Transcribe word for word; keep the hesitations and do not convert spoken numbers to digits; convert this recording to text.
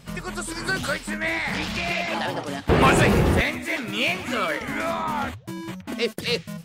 ってことするぞこいつめ。ダメだこれ。まずい。全然見えんぞ。ええ。